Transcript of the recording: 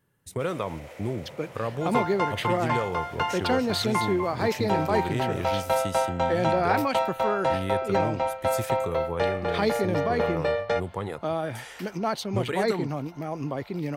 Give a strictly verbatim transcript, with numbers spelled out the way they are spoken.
Несмотря на ну, работу определяла вообще вашу жизнь, очень долгое время и жизнь всей семьи. И это ну, специфика военная. Ну, понятно. Но при этом